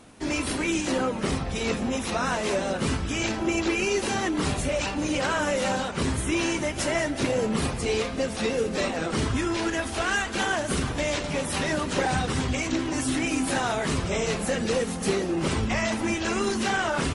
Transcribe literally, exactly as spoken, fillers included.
Give me freedom, give me fire, give me reason, take me higher. See the champion, take the field down. Unify us, make us feel proud. In the streets our heads are lifting.